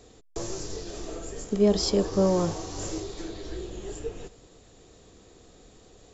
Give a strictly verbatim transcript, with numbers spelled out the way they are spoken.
версия по